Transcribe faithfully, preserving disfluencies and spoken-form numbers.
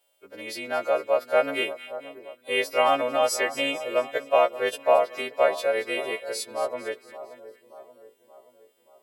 ਲਬਨੀਜ਼ੀ ਨਾਲ ਗੱਲਬਾਤ ਕਰਨਗੇ। ਇਸ ਦੌਰਾਨ ਉਹਨਾਂ ਸਿਡਨੀ ਓਲੰਪਿਕ ਪਾਰਕ ਵਿੱਚ ਭਾਰਤੀ ਭਾਈਚਾਰੇ ਦੇ ਇੱਕ ਸਮਾਗਮ ਵਿੱਚ